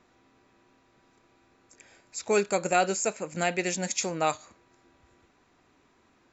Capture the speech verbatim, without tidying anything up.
сколько градусов в набережных челнах